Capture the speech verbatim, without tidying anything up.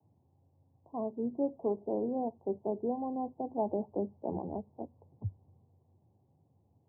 ترویج توسعه اقتصادی مناسب و بهداشت مناسب